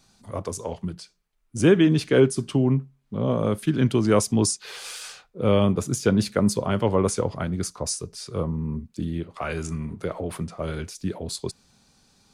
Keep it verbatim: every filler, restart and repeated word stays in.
hat das auch mit sehr wenig Geld zu tun, äh, viel Enthusiasmus. Äh, das ist ja nicht ganz so einfach, weil das ja auch einiges kostet. Ähm, die Reisen, der Aufenthalt, die Ausrüstung.